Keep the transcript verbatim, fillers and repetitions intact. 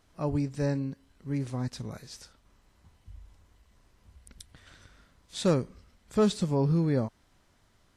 are we then revitalized? So, first of all, who we are.